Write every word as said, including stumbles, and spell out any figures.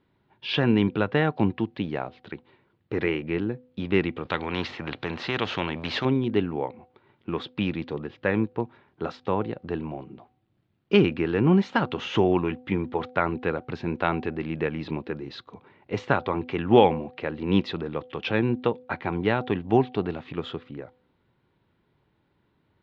Scende in platea con tutti gli altri. Per Hegel, i veri protagonisti del pensiero sono i bisogni dell'uomo, lo spirito del tempo, la storia del mondo. Hegel non è stato solo il più importante rappresentante dell'idealismo tedesco, è stato anche l'uomo che all'inizio dell'Ottocento ha cambiato il volto della filosofia.